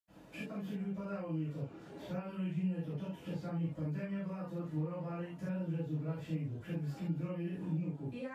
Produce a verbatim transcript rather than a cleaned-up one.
Czy tam coś wypadało mi to, sprawy rodzinne, to to czasami pandemia była, to choroba, ale teraz, że dobra się idą. Przede wszystkim zdrowie wnuków.